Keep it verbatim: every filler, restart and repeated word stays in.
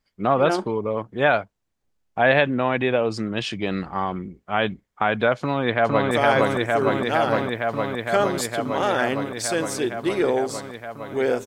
No, you that's know? cool though. Yeah. I had no idea that was in Michigan. Um, I I definitely have like a five thirty-nine comes to mind since it deals with